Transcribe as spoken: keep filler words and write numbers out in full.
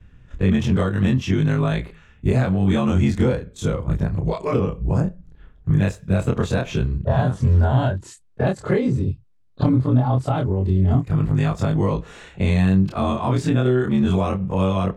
They mentioned Gardner Minshew, and they're like, yeah, well, we all know he's good. So like that. What? What? I mean, that's that's the perception. That's nuts. That's crazy. Coming from the outside world, you know? Coming from the outside world. And uh, obviously another, I mean, there's a lot of a lot of